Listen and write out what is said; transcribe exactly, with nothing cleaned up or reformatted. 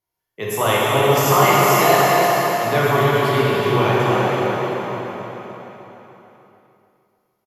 It's like, "Well, the science says, and therefore you just need to do what I tell you."